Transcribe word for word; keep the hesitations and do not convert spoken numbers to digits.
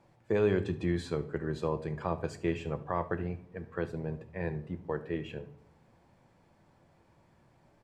Failure to do so could result in confiscation of property, imprisonment, and deportation.